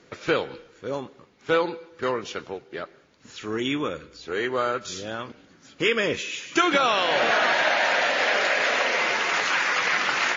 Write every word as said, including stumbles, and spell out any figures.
A film. Film. Film, pure and simple, yep. Three words. Three words. Yeah. Hamish. Dougal!